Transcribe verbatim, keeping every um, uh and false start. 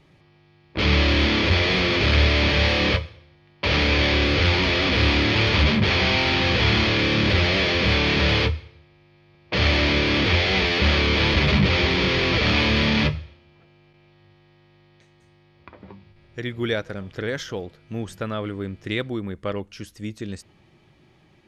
Регулятором Threshold мы устанавливаем требуемый порог чувствительности